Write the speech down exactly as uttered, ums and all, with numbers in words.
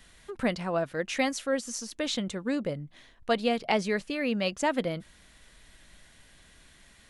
Print, however, transfers the suspicion to Reuben, but yet, as your theory makes evident,